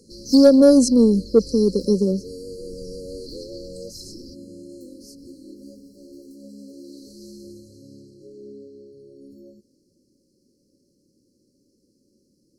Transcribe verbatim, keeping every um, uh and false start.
"You amaze me," replied the other.